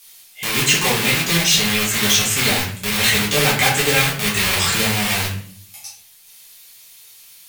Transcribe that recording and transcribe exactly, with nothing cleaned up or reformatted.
En dicho convento enseñó filosofía y regentó la cátedra de teología moral.